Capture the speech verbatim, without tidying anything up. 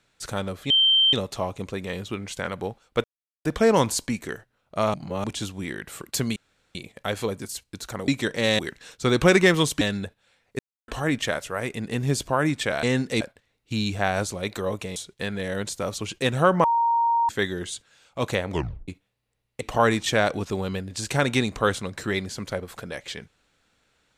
kind of, you know, talk and play games, which is understandable. But they play it on speaker, um, uh, which is weird for to me. I feel like it's it's kind of weaker and weird. So they play the games on speaker and it's party chats, right? And in his party chat, in a he has like girl games in there and stuff. So she, in her mind figures, okay, I'm going to be a party chat with the women, and just kind of getting personal and creating some type of connection.